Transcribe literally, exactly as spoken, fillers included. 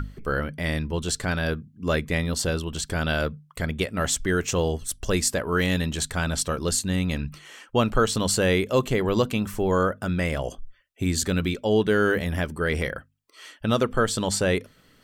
and we'll just kind of, like Daniel says, we'll just kind of kind of get in our spiritual place that we're in and just kind of start listening. And one person will say, okay, we're looking for a male. He's going to be older and have gray hair. Another person will say,